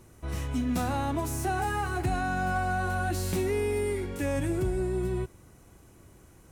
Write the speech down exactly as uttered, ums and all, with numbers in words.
今も探してる